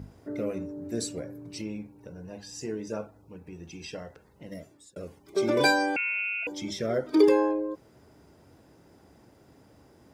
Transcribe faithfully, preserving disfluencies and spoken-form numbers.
going this way. G, then the next series up would be the G sharp and A. So G, G sharp,